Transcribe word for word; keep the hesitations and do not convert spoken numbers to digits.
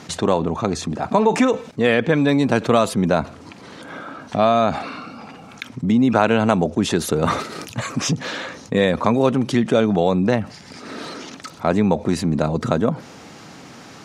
돌아오도록 하겠습니다. 광고 큐! 예, 에프엠 댕진 다시 돌아왔습니다. 아, 미니 발을 하나 먹고 있었어요. 예, 광고가 좀 길 줄 알고 먹었는데, 아직 먹고 있습니다. 어떡하죠?